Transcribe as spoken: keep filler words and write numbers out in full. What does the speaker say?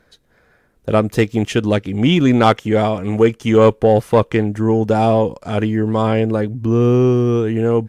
that I'm taking should like immediately knock you out and wake you up all fucking drooled out out of your mind, like blah, you know,